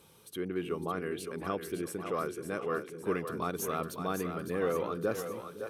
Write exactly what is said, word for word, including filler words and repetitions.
to individual miners and helps to decentralize the network, according to Midas Labs mining Monero on Destiny.